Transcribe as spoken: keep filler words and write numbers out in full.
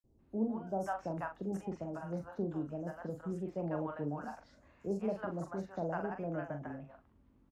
Un dels camps principals d'estudi de l'astrofísica molecular és la formació estel·lar i planetària.